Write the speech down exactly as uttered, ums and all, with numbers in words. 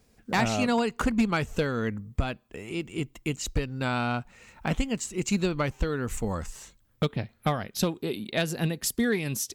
Actually, uh, you know what? It could be my third, but it, it, it's been, uh, I think it's it's either my third or fourth. Okay. All right. So as an experienced